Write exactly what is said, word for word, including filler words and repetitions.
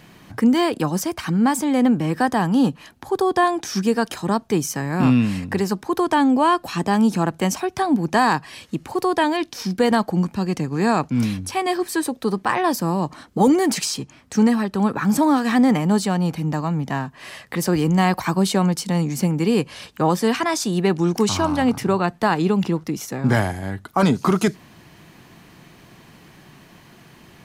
근데 엿의 단맛을 내는 메가당이 포도당 두 개가 결합돼 있어요. 음. 그래서 포도당과 과당이 결합된 설탕보다 이 포도당을 두 배나 공급하게 되고요. 음. 체내 흡수 속도도 빨라서 먹는 즉시 두뇌 활동을 왕성하게 하는 에너지원이 된다고 합니다. 그래서 옛날 과거 시험을 치르는 유생들이 엿을 하나씩 입에 물고 시험장에 아. 들어갔다 이런 기록도 있어요. 네, 아니 그렇게